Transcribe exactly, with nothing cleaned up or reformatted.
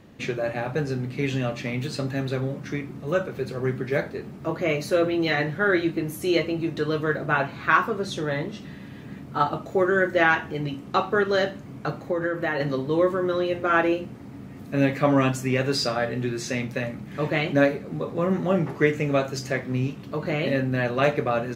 Make sure that happens, and occasionally I'll change it. Sometimes I won't treat a lip if it's already projected. Okay, so I mean, yeah, in her you can see, I think you've delivered about half of a syringe, uh, a quarter of that in the upper lip, a quarter of that in the lower vermilion body. And then come around to the other side and do the same thing. Okay. Now, one, one great thing about this technique, okay, and that I like about it is